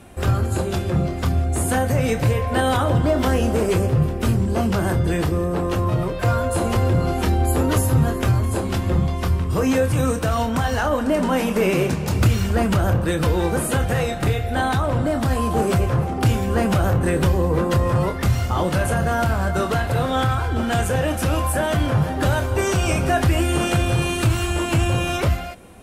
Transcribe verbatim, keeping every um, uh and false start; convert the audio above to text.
सधैँ भेट्न आउने मैले तिमीलाई मात्र हो सुन सुन हो यो जिउदाउमा लाउने मैले तिमीलाई मात्र हो सधैँ भेट्न आउने मैले तिमीलाई मात्र हो आउँदा जाँदा दो बाटोमा नजर छुट्छन् कति कति